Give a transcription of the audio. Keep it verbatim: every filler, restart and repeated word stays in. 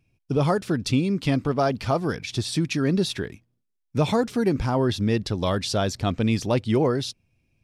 The Hartford team can provide coverage to suit your industry. The Hartford empowers mid to large-size companies like yours